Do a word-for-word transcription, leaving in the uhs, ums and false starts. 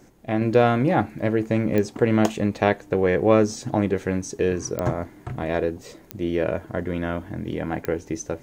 And um, yeah, everything is pretty much intact the way it was. Only difference is uh, I added the uh, Arduino and the uh, micro S D stuff